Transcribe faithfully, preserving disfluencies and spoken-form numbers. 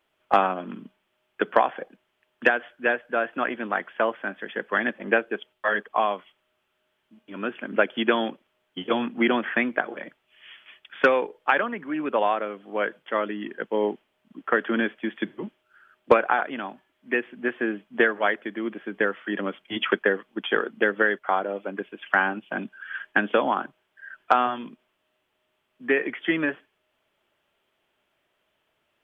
um, the profit. That's that's that's not even like self-censorship or anything. That's just part of being a Muslim. Like you don't you don't we don't think that way. So I don't agree with a lot of what Charlie Hebdo cartoonists used to do, but I, you know, this this is their right to do. This is their freedom of speech, which they're which they're, they're very proud of, and this is France and and so on. Um, the extremists